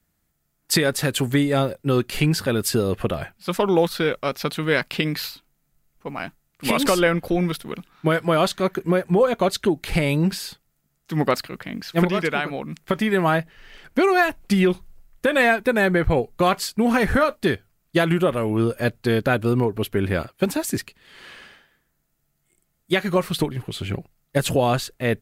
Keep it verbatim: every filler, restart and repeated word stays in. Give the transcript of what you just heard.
til at tatovere noget Kings-relateret på dig. Så får du lov til at tatovere Kings på mig. Du Kings? må også godt lave en krone, hvis du vil. Må jeg, må jeg også godt, må jeg, må jeg godt skrive Kangs? Du må godt skrive Kangs, fordi det er dig, Morten. Fordi det er mig. Ved du hvad? Deal. Den er, den er jeg med på. Godt. Nu har I hørt det. Jeg lytter derude, at øh, der er et vedmål på spil her. Fantastisk. Jeg kan godt forstå din frustration. Jeg tror også, at